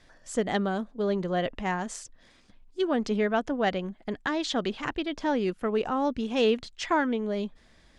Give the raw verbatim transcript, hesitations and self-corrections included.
said Emma, willing to let it pass. "You want to hear about the wedding, and I shall be happy to tell you, for we all behaved charmingly."